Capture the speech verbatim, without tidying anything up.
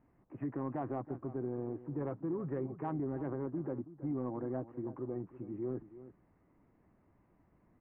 che cercano casa per poter studiare a Perugia e in cambio di una casa gratuita vivono con ragazzi con problemi psichici.